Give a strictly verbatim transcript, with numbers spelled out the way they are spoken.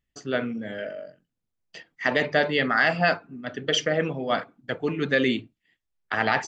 مثلا آه، حاجات تانية معاها ما تبقاش فاهم هو ده كله ده ليه، على عكس